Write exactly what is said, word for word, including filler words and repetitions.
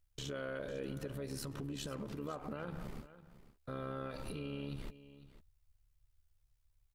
że interfejsy są publiczne albo prywatne i